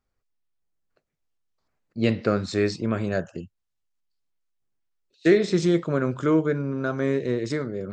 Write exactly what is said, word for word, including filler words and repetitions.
Y entonces, imagínate. Sí, sí, sí, como en un club, en una mesa, sí,